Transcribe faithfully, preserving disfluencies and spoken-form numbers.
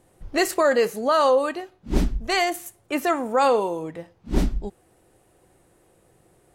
This word is load. This is a road.